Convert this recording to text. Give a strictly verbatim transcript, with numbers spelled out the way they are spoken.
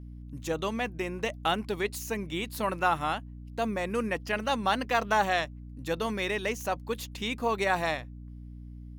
ਜਦੋਂ ਮੈਂ ਦਿਨ ਦੇ ਅੰਤ ਵਿੱਚ ਸੰਗੀਤ ਸੁਣਦਾ ਹਾਂ ਤਾਂ ਮੈਨੂੰ ਨੱਚਣ ਦਾ ਮਨ ਕਰਦਾ ਹੈ ਜਦੋਂ ਮੇਰੇ ਲਈ ਸਭ ਕੁੱਝ ਠੀਕ ਹੋ ਗਿਆ ਹੈ।